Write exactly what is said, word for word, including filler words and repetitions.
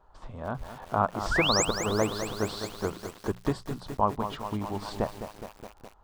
here uh, is similar but relates to the, the, the distance by which we will step